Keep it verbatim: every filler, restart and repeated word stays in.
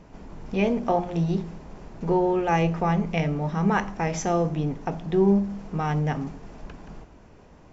Ian Ong Li Goh Lay Kuan and Muhamad Faisal Bin Abdul Manap